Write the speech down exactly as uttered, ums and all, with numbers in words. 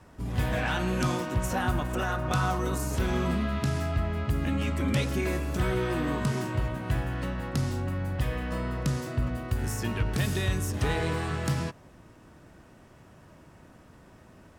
And I know the time will fly by real soon, and you can make it through this Independence Day.